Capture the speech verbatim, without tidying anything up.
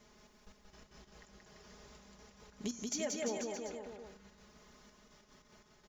Везде был.